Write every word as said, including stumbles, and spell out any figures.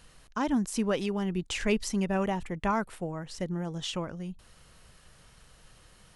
"I don't see what you want to be traipsing about after dark for," said Marilla shortly.